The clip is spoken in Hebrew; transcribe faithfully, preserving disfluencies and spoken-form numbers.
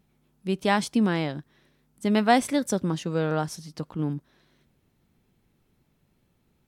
והתייאשתי מהר. זה מבאס לרצות משהו ולא לעשות איתו כלום.